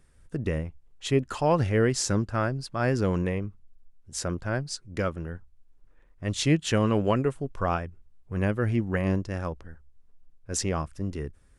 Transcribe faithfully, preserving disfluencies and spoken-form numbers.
the day she had called Harry sometimes by his own name, and sometimes Governor, and she had shown a wonderful pride whenever he ran to help her, as he often did.